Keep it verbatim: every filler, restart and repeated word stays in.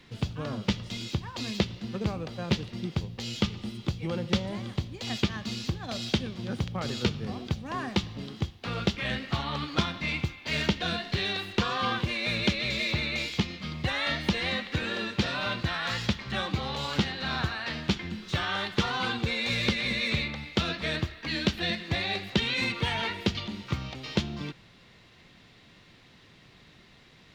It's fun. Look at all the fabulous people. You wanna dance? Yes, I'd love to. Let's party a little bit. All right. Looking on my feet in the disco heat, dancing through the night, the morning light shines on me. Again, music makes me dance.